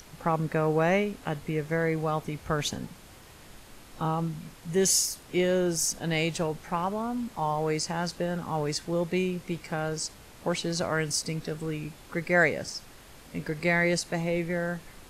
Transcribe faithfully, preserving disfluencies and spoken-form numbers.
the problem go away, I'd be a very wealthy person. Um, this is an age-old problem, always has been, always will be, because horses are instinctively gregarious. And gregarious behavior